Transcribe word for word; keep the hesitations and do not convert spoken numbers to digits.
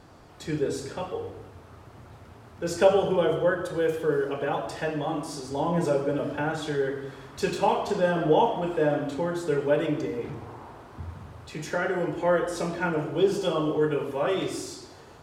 to this couple. This couple who I've worked with for about ten months, as long as I've been a pastor, to talk to them, walk with them towards their wedding day, to try to impart some kind of wisdom or device